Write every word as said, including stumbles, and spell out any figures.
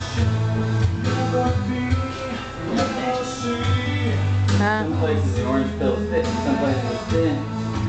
Some places the orange peel is thick, some places it's thin.